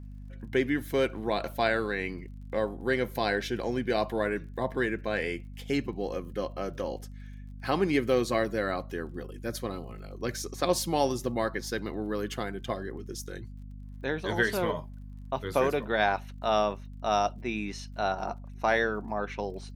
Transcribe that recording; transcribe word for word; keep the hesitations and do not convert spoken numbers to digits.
Babyfoot Fire Ring or Ring of Fire should only be operated operated by a capable adult. How many of those are there out there, really? That's what I want to know. Like, how small is the market segment we're really trying to target with this thing? There's They're also very small. a There's photograph of uh, these uh, fire marshals